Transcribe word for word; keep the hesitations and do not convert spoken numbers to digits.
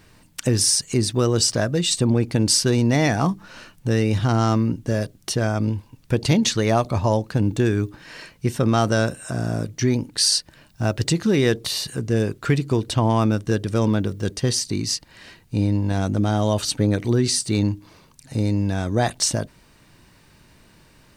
is is well established, and we can see now the harm that um, potentially alcohol can do if a mother uh, drinks, uh, particularly at the critical time of the development of the testes in uh, the male offspring, at least in in uh, rats. That